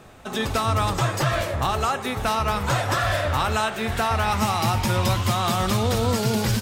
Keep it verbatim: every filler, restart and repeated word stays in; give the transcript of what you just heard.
जी तारा आला जी तारा आला जी तारा हाथ वकाणू